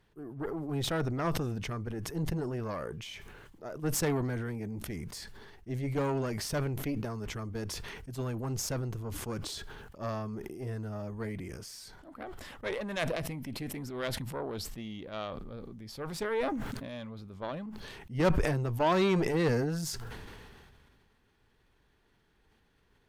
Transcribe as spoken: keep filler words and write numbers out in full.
when you start at the mouth of the trumpet, it's infinitely large. Uh, let's say we're measuring it in feet. If you go like seven feet down the trumpet, it's only one seventh of a foot um, in uh, radius. Okay, right. And then I, th- I think the two things that we're asking for was the uh, the surface area, and was it the volume? Yep, and the volume is